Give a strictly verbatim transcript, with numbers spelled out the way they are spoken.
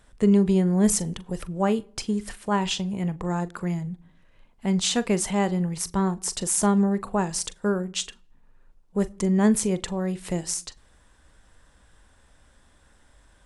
The Nubian listened with white teeth flashing in a broad grin, and shook his head in response to some request urged with denunciatory fist.